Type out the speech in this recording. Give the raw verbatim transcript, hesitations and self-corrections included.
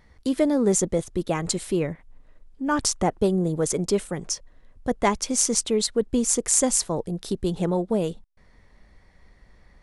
Even Elizabeth began to fear. Not that Bingley was indifferent, but that his sisters would be successful in keeping him away.